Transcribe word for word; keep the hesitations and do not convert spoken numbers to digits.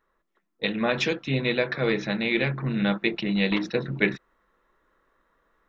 El macho tiene la cabeza negra con una pequeña lista superciliar.